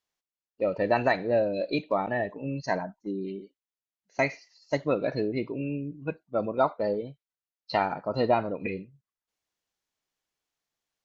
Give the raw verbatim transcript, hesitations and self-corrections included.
Kiểu thời gian rảnh bây giờ ít quá này cũng chả làm gì, sách sách vở các thứ thì cũng vứt vào một góc đấy, chả có thời gian mà động đến.